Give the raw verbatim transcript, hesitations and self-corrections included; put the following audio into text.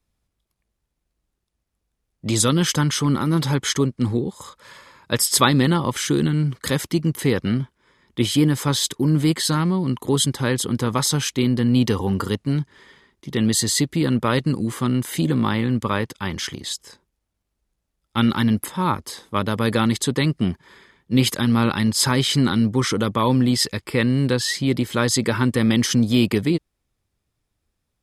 Die Sonne stand schon anderthalb Stunden hoch, als zwei Männer auf schönen, kräftigen Pferden durch jene fast unwegsame und großenteils unter Wasser stehende Niederung ritten, die den Mississippi an beiden Ufern viele Meilen breit einschließt. An einen Pfad war dabei gar nicht zu denken, nicht einmal ein Zeichen an Busch oder Baum ließ erkennen, dass hier die fleißige Hand der Menschen je gewesen